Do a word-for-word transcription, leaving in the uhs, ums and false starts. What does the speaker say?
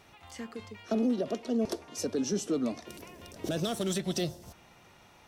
C'est à côté. Ah bon, il n'a pas de prénom. Il s'appelle juste Leblanc. Maintenant, il faut nous écouter.